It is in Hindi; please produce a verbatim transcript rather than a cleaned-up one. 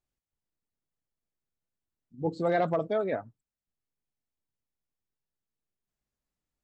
बुक्स वगैरह पढ़ते हो क्या?